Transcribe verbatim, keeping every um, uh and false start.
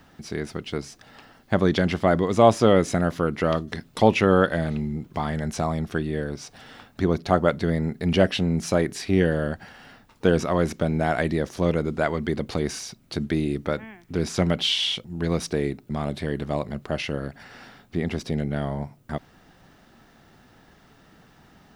which is heavily gentrified, but was also a center for drug culture and buying and selling for years. People talk about doing injection sites here. There's always been that idea floated that that would be the place to be, but there's so much real estate, monetary development pressure. It'd be interesting to know how